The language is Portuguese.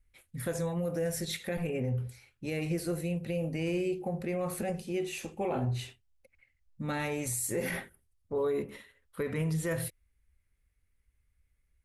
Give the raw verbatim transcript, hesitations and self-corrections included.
e fazer uma mudança de carreira. E aí resolvi empreender e comprei uma franquia de chocolate. Mas foi, foi bem desafiador.